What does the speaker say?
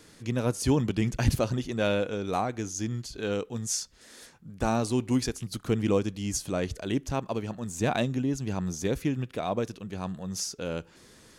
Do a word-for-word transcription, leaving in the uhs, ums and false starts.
generationenbedingt einfach nicht in der äh, Lage sind, äh, uns da so durchsetzen zu können, wie Leute, die es vielleicht erlebt haben. Aber wir haben uns sehr eingelesen, wir haben sehr viel mitgearbeitet und wir haben uns äh,